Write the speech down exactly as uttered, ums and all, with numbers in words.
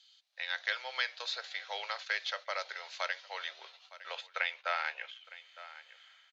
En aquel momento se fijó una fecha para triunfar en Hollywood, los treinta años.